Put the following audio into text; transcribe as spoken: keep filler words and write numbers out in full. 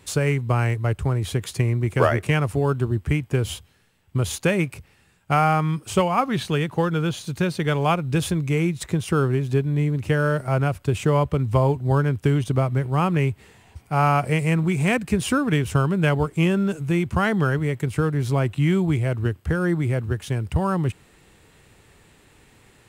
saved by, by twenty sixteen because right. we can't afford to repeat this mistake. Um, so obviously, according to this statistic, got a lot of disengaged conservatives, didn't even care enough to show up and vote, weren't enthused about Mitt Romney. Uh, and, and we had conservatives, Herman, that were in the primary. We had conservatives like you. We had Rick Perry. We had Rick Santorum.